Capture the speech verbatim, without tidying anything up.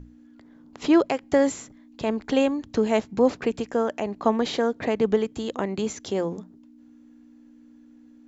Few actors can claim to have both critical and commercial credibility on this scale.